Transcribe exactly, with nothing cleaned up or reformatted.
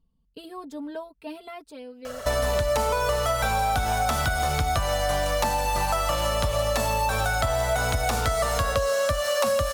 इहो जुमिलो कंहिं लाइ चयो वियो आहे?